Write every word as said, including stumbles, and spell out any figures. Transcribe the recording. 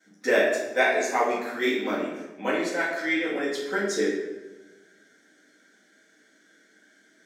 Debt. That is how we create money. Money is not created when it's printed.